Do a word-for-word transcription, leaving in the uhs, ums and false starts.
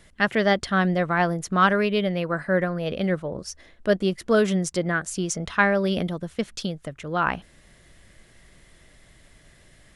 After that time, their violence moderated and they were heard only at intervals, but the explosions did not cease entirely until the fifteenth of July.